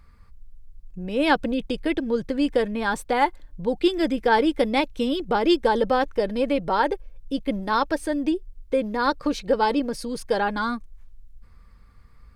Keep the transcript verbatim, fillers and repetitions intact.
में अपनी टिकट मुलतवी करने आस्तै बुकिंग अधिकारी कन्नै केईं बारी गल्ल बात करने दे बाद इक नापसंदी ते नाखुशगवारी मसूस करा ना आं।